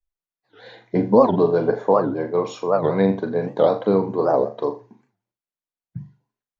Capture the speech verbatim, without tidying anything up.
Il bordo delle foglie è grossolanamente dentato e ondulato.